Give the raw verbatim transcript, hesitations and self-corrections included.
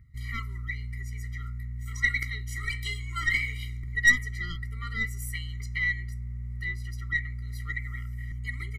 cavalry, because he's a drunk. Drinking money! The dad's a drunk, the mother is a saint, and there's just a random goose running around. In Lincoln